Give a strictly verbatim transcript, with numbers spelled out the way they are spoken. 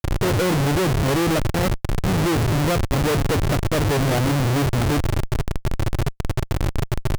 और मुझे जरूर लगता है कि ये सिंगर पंजाब को टक्कर देने वाली